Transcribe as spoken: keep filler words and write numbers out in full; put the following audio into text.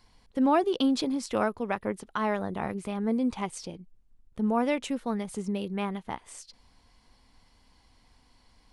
The more the ancient historical records of Ireland are examined and tested, the more their truthfulness is made manifest.